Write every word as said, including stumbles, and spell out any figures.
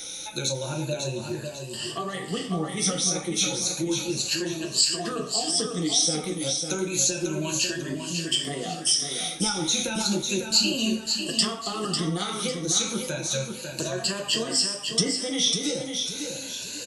There's a lot of value here. All right, Whitmore, he's our second choice. Gorgeous Trigger also finished second at thirty-seven to one Trigger, huge payouts. Now, in two thousand fifteen, the top founder did not hit the Superfecta, but our top choice did finish fifth.